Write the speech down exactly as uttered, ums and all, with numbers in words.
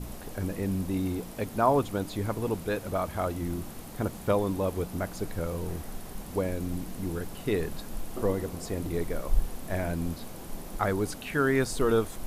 And in the acknowledgments, you have a little bit about how you kind of fell in love with Mexico when you were a kid growing up in San Diego. And I was curious sort of